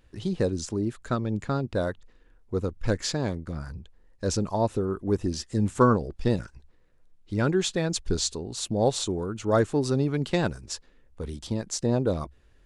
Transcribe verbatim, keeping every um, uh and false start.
He had his leaf come in contact with a Pexan gun as an author with his infernal pen. He understands pistols, small swords, rifles, and even cannons, but he can't stand up